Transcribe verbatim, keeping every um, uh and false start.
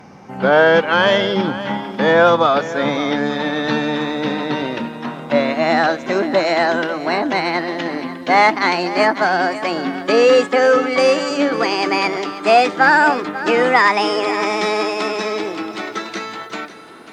that I ain't ever seen. There's two little women that I ain't never seen. These two little women, she's from New Orleans.